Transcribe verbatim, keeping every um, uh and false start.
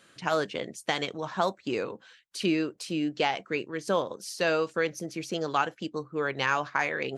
intelligence, then it will help you to to get great results. So for instance, you're seeing a lot of people who are now hiring